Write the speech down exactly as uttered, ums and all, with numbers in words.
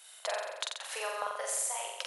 Don't, for your mother's sake.